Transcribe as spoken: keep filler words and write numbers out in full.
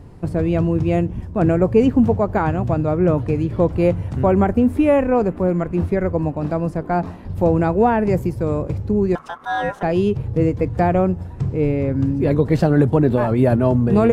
No sabía muy bien, bueno, lo que dijo un poco acá, ¿no? Cuando habló, que dijo que fue al Martín Fierro, después del Martín Fierro, como contamos acá, fue a una guardia, se hizo estudios, ahí le detectaron... Eh, y algo que ella no le pone todavía nombre. No le